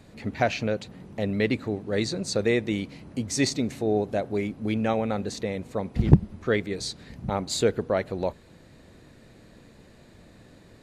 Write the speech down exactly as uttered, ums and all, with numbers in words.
compassionate and medical reasons. So they're the existing four that we, we know and understand from previous um, circuit breaker lock.